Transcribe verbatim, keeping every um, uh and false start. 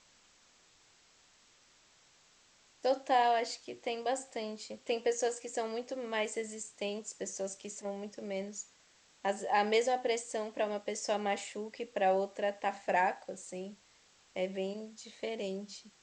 Total, acho que tem bastante. Tem pessoas que são muito mais resistentes, pessoas que são muito menos. As- a mesma pressão para uma pessoa machuca e para outra tá fraco, assim. É bem diferente.